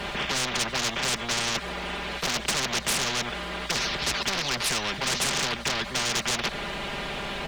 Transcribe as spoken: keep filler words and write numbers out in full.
Totally chilling. When I get that dark night again.